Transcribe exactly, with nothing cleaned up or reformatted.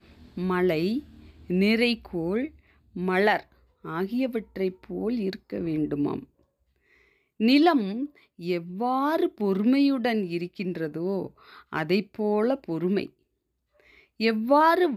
மலை, நிறைகோள், மலர் ஆகியவற்றைப் போல் இருக்க வேண்டுமாம். நிலம் எவ்வாறு பொறுமையுடன் இருக்கின்றதோ அதைப்போல பொறுமை, எவ்வாறு